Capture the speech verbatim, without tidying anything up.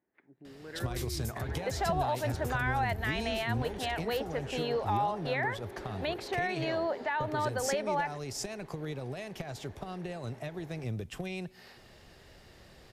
The show will open tomorrow at nine A M We can't wait to see you all here. Make sure you download the Label X. Santa Clarita, Lancaster, Palmdale, and everything in between.